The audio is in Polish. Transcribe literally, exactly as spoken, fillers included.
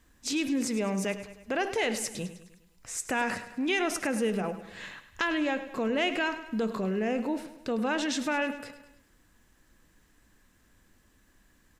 Dziwny związek, braterski. Stach nie rozkazywał, ale jak kolega do kolegów, towarzysz walk,